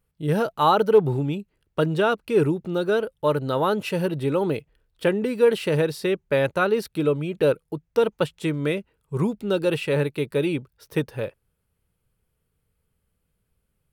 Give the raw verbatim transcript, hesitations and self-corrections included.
यह आर्द्रभूमि पंजाब के रूपनगर और नवांशहर जिलों में चंडीगढ़ शहर से पैंतालीस किलोमीटर उत्तर पश्चिम में रूपनगर शहर के करीब स्थित है।